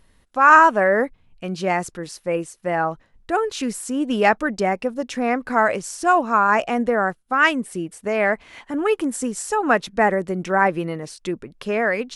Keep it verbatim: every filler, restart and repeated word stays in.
Father, and Jasper's face fell, don't you see the upper deck of the tram car is so high and there are fine seats there, and we can see so much better than driving in a stupid carriage?